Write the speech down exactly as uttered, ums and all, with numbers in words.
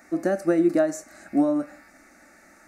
That way you guys will